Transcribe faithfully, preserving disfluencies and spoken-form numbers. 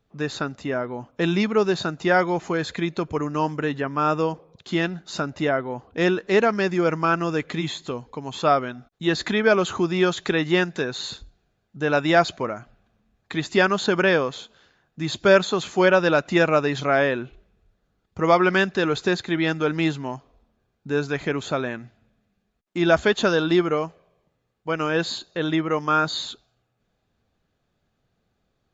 de Santiago. El libro de Santiago fue escrito por un hombre llamado, ¿quién? Santiago. Él era medio hermano de Cristo, como saben, y escribe a los judíos creyentes de la diáspora, cristianos hebreos dispersos fuera de la tierra de Israel. Probablemente lo esté escribiendo él mismo desde Jerusalén. Y la fecha del libro, bueno, es el libro más